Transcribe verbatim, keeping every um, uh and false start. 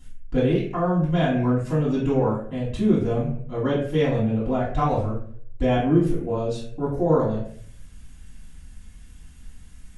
But eight armed men were in front of the door, and two of them, a red Phelan and a black Tolliver, bad roof it was, were quarreling.